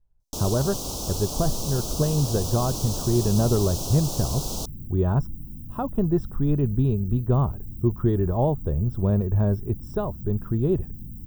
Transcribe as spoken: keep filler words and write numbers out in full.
However, if the questioner claims that God can create another like himself, we ask, how can this created being be God, who created all things when it has itself been created?